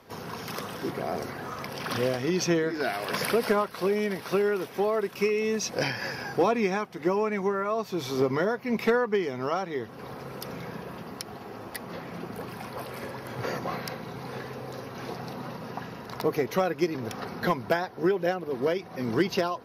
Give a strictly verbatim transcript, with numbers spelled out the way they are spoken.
We got him. Yeah, he's here. He's ours. Look how clean and clear the Florida Keys. Why do you have to go anywhere else? This is American Caribbean right here. Okay, try to get him to come back real down to the weight and reach out